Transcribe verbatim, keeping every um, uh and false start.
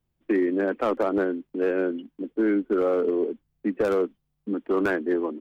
ဒီနဲ့ထောက်ထားနဲ့သူဆိုတော့ဒီကြတော့မတွန်းနိုင်သေးဘူး